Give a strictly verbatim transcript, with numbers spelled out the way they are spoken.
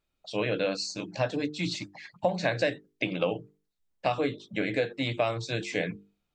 所有的食物，它就会聚集。通常在顶楼，它会有一个地方是全